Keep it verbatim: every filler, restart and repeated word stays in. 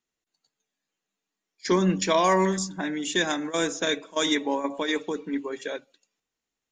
چون چارلز همیشه همراه سگهای باوفای خود میباشد.